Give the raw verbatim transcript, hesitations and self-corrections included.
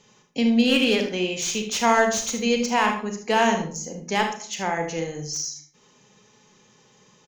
Immediately, she charged to the attack with guns and depth charges.